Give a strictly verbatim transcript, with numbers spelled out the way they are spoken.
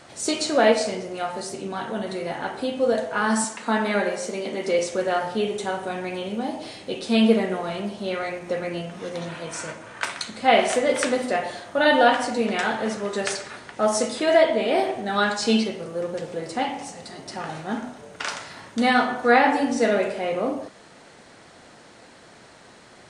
Situations in the office that you might want to do that are people that are primarily sitting at the desk where they'll hear the telephone ring anyway. It can get annoying hearing the ringing within your headset. Okay, so that's a lifter. What I'd like to do now is we'll just, I'll secure that there. Now I've cheated with a little bit of blue tape, so don't tell anyone. Now grab the auxiliary cable.